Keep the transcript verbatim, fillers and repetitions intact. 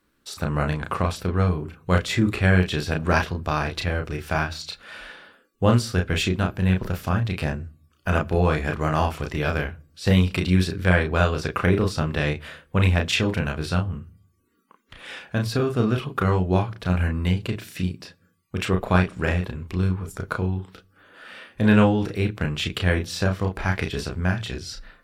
them running across the road, where two carriages had rattled by terribly fast. One slipper she had not been able to find again, and a boy had run off with the other, saying he could use it very well as a cradle some day when he had children of his own. And so the little girl walked on her naked feet, which were quite red and blue with the cold. In an old apron she carried several packages of matches,